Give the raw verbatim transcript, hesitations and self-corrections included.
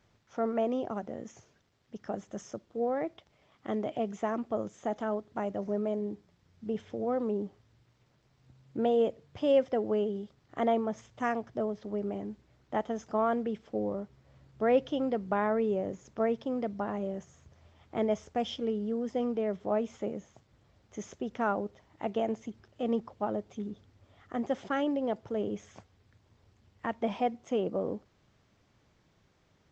for many others, because the support and the examples set out by the women before me may pave the way, and I must thank those women that has gone before, breaking the barriers, breaking the bias, and especially using their voices to speak out against inequality and to finding a place at the head table